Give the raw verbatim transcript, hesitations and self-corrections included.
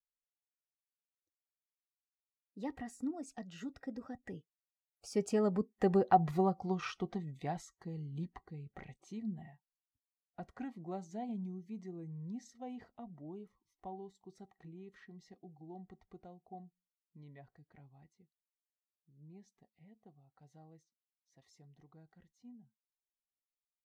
Я проснулась от жуткой духоты. Все тело будто бы обволокло что-то вязкое, липкое и противное. Открыв глаза, я не увидела ни своих обоев в полоску с отклеившимся углом под потолком, ни мягкой кровати. Вместо этого оказалась совсем другая картина.